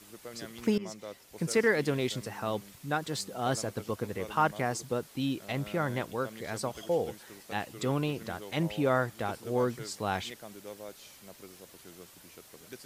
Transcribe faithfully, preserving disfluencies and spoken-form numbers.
Please consider a donation to help not just us at the Book of the Day podcast, but the N P R network as a whole at donate dot n p r dot org slash